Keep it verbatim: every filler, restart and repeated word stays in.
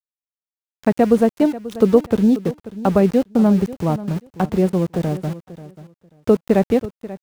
«Хотя бы за тем, что доктор Ниппет обойдется нам бесплатно», — отрезала Тереза. Тот терапевт,